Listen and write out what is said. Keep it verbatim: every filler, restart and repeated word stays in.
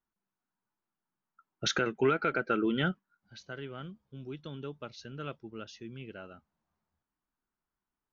Es calcula que a Catalunya està arribant un vuit o un deu per cent de la població immigrada.